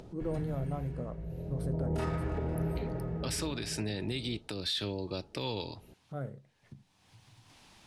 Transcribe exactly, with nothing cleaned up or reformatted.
うどんには何か乗せたりしますか？あ、そうですね。ネギと生姜と、はい、